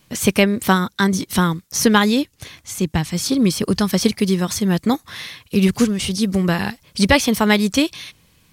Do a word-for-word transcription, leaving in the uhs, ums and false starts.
c'est quand même, enfin, indi- se marier, c'est pas facile, mais c'est autant facile que divorcer maintenant. Et du coup, je me suis dit, bon, bah, je dis pas que c'est une formalité,